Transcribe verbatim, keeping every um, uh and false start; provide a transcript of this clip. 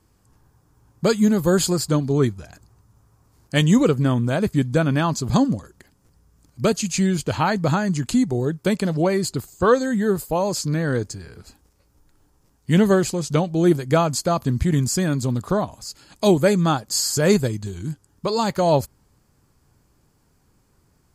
But universalists don't believe that. And you would have known that if you'd done an ounce of homework. But you choose to hide behind your keyboard thinking of ways to further your false narrative. Universalists don't believe that God stopped imputing sins on the cross. Oh, they might say they do, but like all